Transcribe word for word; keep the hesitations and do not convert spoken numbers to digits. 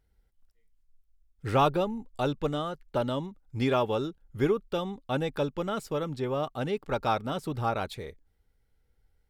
રાગમ, અલ્પના, તનમ, નિરાવલ, વિરુત્તમ અને કલ્પનાસ્વરમ જેવા અનેક પ્રકારના સુધારા છે.